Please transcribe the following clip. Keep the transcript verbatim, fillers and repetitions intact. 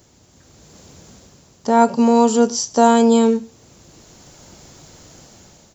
так может станем